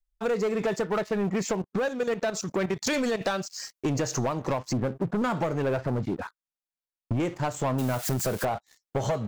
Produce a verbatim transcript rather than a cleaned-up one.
Average agriculture production increased from twelve million tons to twenty-three million tons in just one crop season. इतना बढ़ने लगा, समझिएगा। ये था स्वामीनाथन सर का बहुत